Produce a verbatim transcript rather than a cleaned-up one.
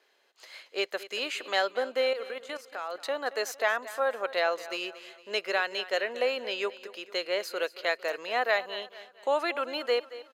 ਇਹ ਤਫਤੀਸ਼ ਮੈਲਬਨ ਦੇ ਰਿਜਸ ਕਾਰਲਟਨ ਅਤੇ ਸਟੈਮਫਰਡ ਹੋਟਲਸ ਦੀ ਨਿਗਰਾਨੀ ਕਰਨ ਲਈ ਨਿਯੁਕਤ ਕੀਤੇ ਗਏ ਸੁਰੱਖਿਆ ਕਰਮੀਆਂ ਰਾਹੀਂ ਕੋਵਿਡ ਉੱਨੀ ਦੇ